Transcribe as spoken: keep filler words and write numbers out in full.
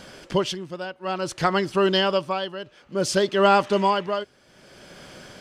Pushing for that runners coming through now, the favourite. Masika after My Bro.